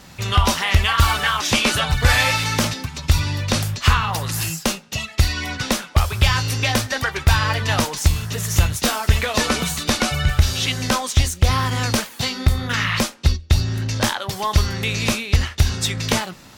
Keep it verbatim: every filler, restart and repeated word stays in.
I'll hang out now, she's a brick house. But we got together, everybody knows this is how the story goes. She knows she's got everything that a woman needs to get a